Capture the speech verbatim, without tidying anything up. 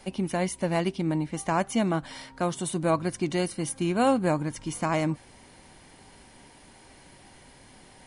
nekim zaista velikim manifestacijama kao što su Beogradski jazz festival, Beogradski sajam